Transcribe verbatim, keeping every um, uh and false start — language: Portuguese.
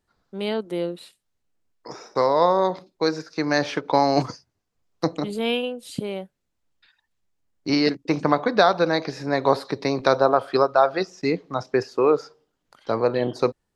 Meu Deus. Só coisas que mexem com. Gente, E ele tem que tomar cuidado, né? Que esses negócios que tem Tadalafila dá A V C nas pessoas. Tava lendo sobre.